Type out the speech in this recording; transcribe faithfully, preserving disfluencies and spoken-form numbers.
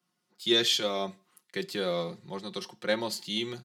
tiež, keď možno trošku premostím